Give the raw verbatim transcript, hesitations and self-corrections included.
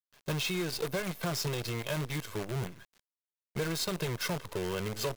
and she is a very fascinating and beautiful woman. There is something tropical and exotic